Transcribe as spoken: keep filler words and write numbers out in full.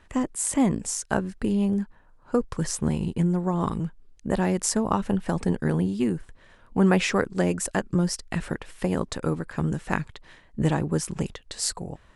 that sense of being hopelessly in the wrong that I had so often felt in early youth, when my short legs' utmost effort failed to overcome the fact that I was late to school.